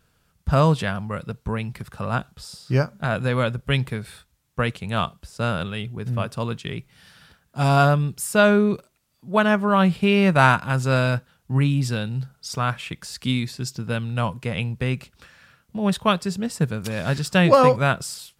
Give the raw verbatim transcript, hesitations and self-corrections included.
Pearl Jam were at the brink of collapse. Yeah. Uh, they were at the brink of breaking up, certainly, with mm. Vitology. Um, so whenever I hear that as a reason slash excuse as to them not getting big, I'm always quite dismissive of it. I just don't well, think that's